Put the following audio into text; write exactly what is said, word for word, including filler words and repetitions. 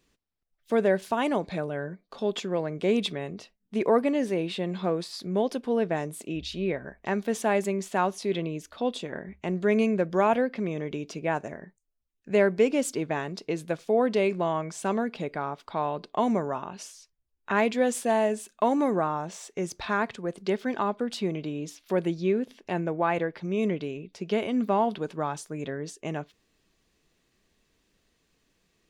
For their final pillar, cultural engagement, the organization hosts multiple events each year, emphasizing South Sudanese culture and bringing the broader community together. Their biggest event is the four-day-long summer kickoff called Omaros. IDRA says Omaros is packed with different opportunities for the youth and the wider community to get involved with Ross leaders in a